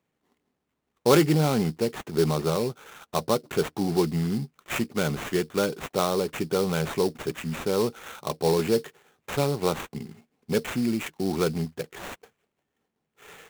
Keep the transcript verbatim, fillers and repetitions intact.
Originální text vymazal a pak přes původní, v šikmém světle stále čitelné sloupce čísel a položek psal vlastní, nepříliš úhledný text.